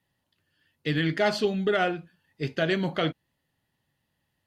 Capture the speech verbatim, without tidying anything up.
En el caso umbral estaremos calculando